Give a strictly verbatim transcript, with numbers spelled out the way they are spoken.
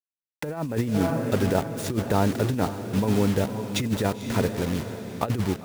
ꯇꯔꯥꯃꯔꯤꯅꯤ ꯑꯗꯨꯗ ꯁꯨꯜꯇꯥꯟ ꯑꯗꯨꯅ ꯃꯉꯣꯟꯗ ꯆꯤꯟꯖꯥꯛ ꯊꯥꯔꯛꯂꯝꯃꯤ꯫ ꯑꯗꯨꯕꯨ